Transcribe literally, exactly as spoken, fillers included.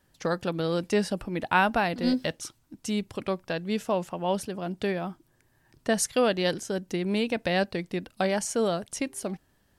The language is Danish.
struggler med, det er så på mit arbejde, mm. at de produkter, at vi får fra vores leverandører, der skriver de altid, at det er mega bæredygtigt, og jeg sidder tit som